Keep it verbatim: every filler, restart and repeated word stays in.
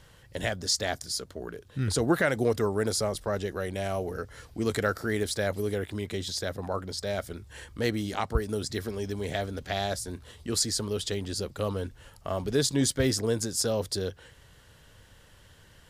and have the staff to support it. Hmm. So we're kind of going through a renaissance project right now where we look at our creative staff, we look at our communication staff, our marketing staff, and maybe operating those differently than we have in the past. And you'll see some of those changes upcoming. Um, but this new space lends itself to